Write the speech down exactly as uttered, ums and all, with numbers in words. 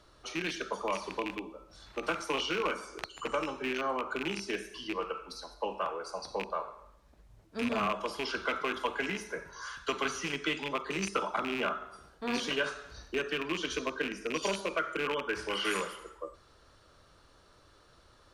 училище по классу Бандуга. Но так сложилось, когда нам приезжала комиссия с Киева, допустим, в Полтаву, я сам с Полтавы, угу. а, послушать, как поют вокалисты, то просили петь не вокалистов, а меня. Угу. Потому что я, я пел лучше, чем вокалисты. Ну просто так природой сложилось такое.